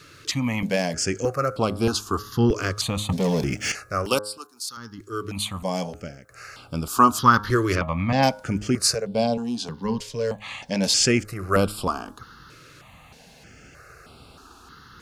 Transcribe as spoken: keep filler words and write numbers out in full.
two main bags. They open up like this for full accessibility. Now let's look inside the Urban Survival bag. On the front flap here we have a map, complete set of batteries, a road flare, and a safety red flag.